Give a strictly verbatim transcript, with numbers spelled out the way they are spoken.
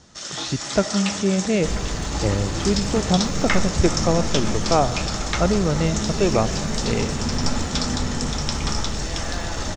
知った関係で、えー、中立を保った形で関わったりとか、あるいはね、例えば、えー